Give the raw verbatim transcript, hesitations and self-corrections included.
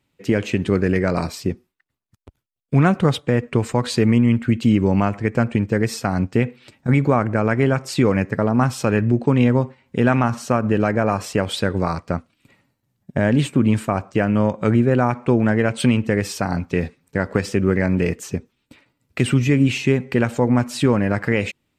al centro delle galassie. Un altro aspetto, forse meno intuitivo ma altrettanto interessante, riguarda la relazione tra la massa del buco nero e la massa della galassia osservata. Eh, gli studi infatti hanno rivelato una relazione interessante tra queste due grandezze, che suggerisce che la formazione e la crescita